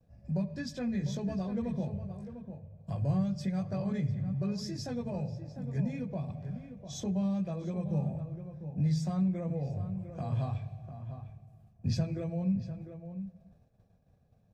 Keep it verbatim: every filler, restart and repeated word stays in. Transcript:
Baptistangni soba dalgabako aba chingatawni balsi sagabo ganigapa soba dalgabako nisan gramo aha nisan gramon